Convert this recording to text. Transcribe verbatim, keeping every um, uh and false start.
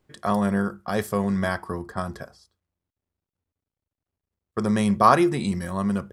I'll enter iPhone macro contest. For the main body of the email, I'm going to